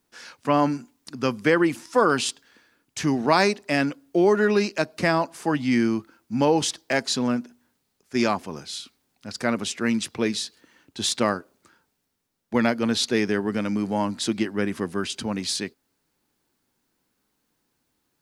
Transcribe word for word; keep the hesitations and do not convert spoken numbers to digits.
from the very first to write an orderly account for you, most excellent Theophilus. That's kind of a strange place to start. We're not going to stay there. We're going to move on. So get ready for verse twenty-six.